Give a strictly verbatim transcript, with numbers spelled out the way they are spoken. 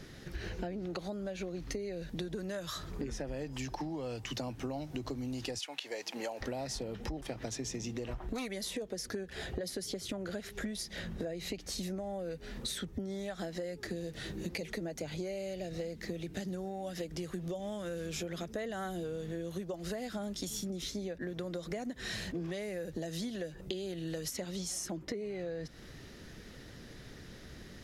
à une grande majorité de donneurs. Et ça va être du coup euh, tout un plan de communication qui va être mis en place pour faire passer ces idées-là. Oui, bien sûr, parce que l'association Greffe Plus va effectivement euh, soutenir avec euh, quelques matériels, avec euh, les panneaux, avec des rubans, euh, je le rappelle, hein, euh, le ruban vert hein, qui signifie le don d'organes, mais euh, la ville et le service santé euh,